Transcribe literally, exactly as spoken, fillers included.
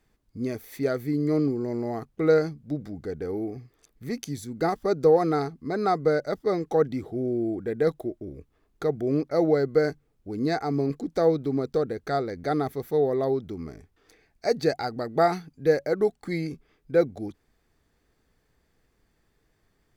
nye fiavi nyɔnu lɔlɔ̃a kple bubu geɖewo. Viki Zuga ƒe dɔwɔna mena be eƒe ŋkɔ ɖi hoo ɖeɖe ko o, ke boŋ ewɔe be wònye ame ŋkutawo dometɔ ɖeka le Ghana fefewɔlawo dome. Edze agbagba ɖe eɖokui ɖe go